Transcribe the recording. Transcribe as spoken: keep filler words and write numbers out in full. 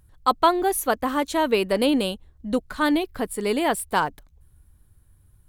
अपंग स्वतःच्या वेदनेने, दुःखाने खचलेले असतात.